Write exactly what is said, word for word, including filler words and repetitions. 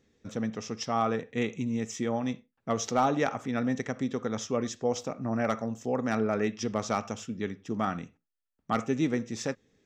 distanziamento sociale e iniezioni, l'Australia ha finalmente capito che la sua risposta non era conforme alla legge basata sui diritti umani. Martedì ventisette